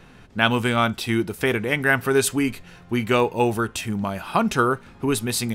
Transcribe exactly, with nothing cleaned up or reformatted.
Now moving on to the Fated Engram for this week, we go over to my Hunter, who is missing